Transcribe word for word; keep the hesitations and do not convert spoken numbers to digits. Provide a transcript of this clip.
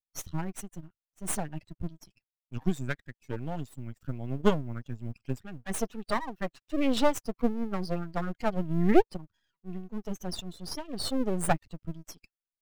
et cetera. C'est ça l'acte politique. Du coup, ces actes actuellement, ils sont extrêmement nombreux, on en a quasiment toutes les semaines. Bah, c'est tout le temps, en fait. Tous les gestes commis dans, un, dans le cadre d'une lutte ou d'une contestation sociale sont des actes politiques.